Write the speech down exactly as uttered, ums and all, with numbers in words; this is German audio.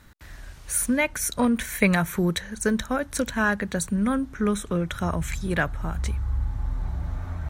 Snacks und Fingerfood sind heutzutage das Nonplusultra auf jeder Party.